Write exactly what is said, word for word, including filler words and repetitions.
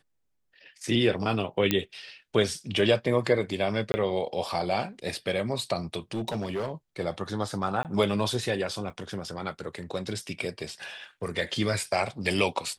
Sí, hermano, oye, pues yo ya tengo que retirarme, pero ojalá, esperemos, tanto tú como yo, que la próxima semana, bueno, no sé si allá son la próxima semana, pero que encuentres tiquetes, porque aquí va a estar de locos.